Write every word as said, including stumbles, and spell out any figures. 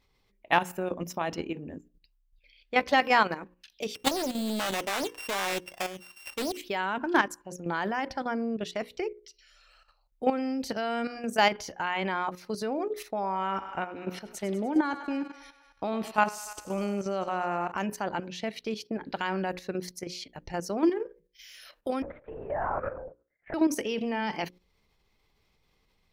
erste und zweite Ebene sind. Ja, klar, gerne. Ich bin in meiner Bank seit äh, fünf Jahren als Personalleiterin beschäftigt und ähm, seit einer Fusion vor ähm, vierzehn Monaten umfasst unsere Anzahl an Beschäftigten dreihundertfünfzig Personen und die Führungsebene